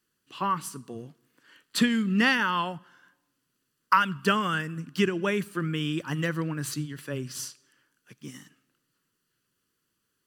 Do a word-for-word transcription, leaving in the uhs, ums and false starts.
possible, to now, I'm done, get away from me, I never want to see your face again.